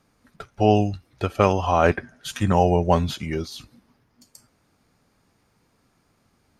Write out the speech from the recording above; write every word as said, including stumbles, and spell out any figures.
To pull the fell hide, skin over one's ears.